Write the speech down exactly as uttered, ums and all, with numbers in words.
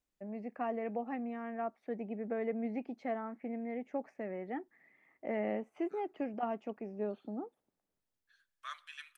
müzikalleri, Bohemian Rhapsody gibi böyle müzik içeren filmleri çok severim. Ee, siz ne tür daha çok izliyorsunuz? Ben bilim